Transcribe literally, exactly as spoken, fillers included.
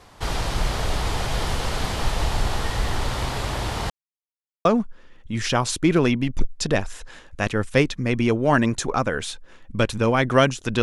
You shall speedily be put to death, that your fate may be a warning to others. But though I grudge the